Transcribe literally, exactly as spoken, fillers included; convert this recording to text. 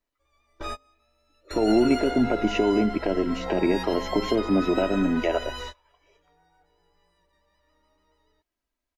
Fou l'única competició olímpica de la història que les curses es mesuraren en iardes.